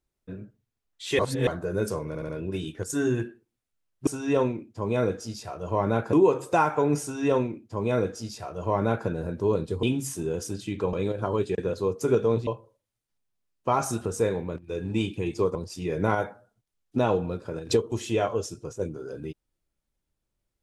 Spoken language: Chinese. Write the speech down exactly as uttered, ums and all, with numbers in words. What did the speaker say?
shift 版的那种能力，可是是用同样的技巧的话，那如果大公司用同样的技巧的话，那可能很多人就会因此而失去工作，因为他会觉得说这个东西 百分之八十 我们能力可以做东西了，那那我们可能就不需要 百分之二十 的能力。